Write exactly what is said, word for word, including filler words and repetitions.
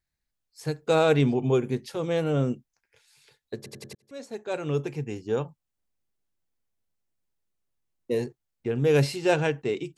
색깔이 뭐, 뭐 이렇게 처음에는 처음에 색깔은 어떻게 되죠? 예, 열매가 시작할 때 익,